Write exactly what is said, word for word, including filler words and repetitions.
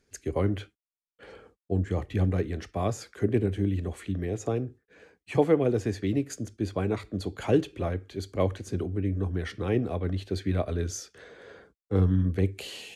ist geräumt. Und ja, die haben da ihren Spaß. Könnte natürlich noch viel mehr sein. Ich hoffe mal, dass es wenigstens bis Weihnachten so kalt bleibt. Es braucht jetzt nicht unbedingt noch mehr schneien, aber nicht, dass wieder alles ähm, weg